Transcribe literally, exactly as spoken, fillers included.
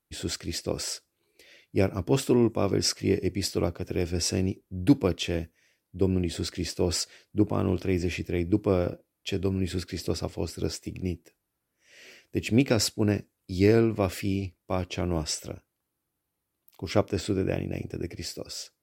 Iisus Hristos. Iar apostolul Pavel scrie epistola către Efeseni după ce Domnul Iisus Hristos, după anul treizeci și trei, după ce Domnul Iisus Hristos a fost răstignit. Deci Mica spune, El va fi pacea noastră, cu șapte sute de ani înainte de Hristos.